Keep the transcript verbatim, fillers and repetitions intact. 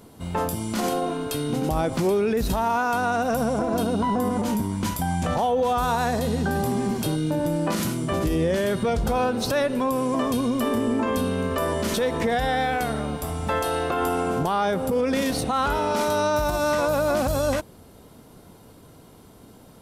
My foolish heart, how wide the ever constant moon take care, my foolish heart.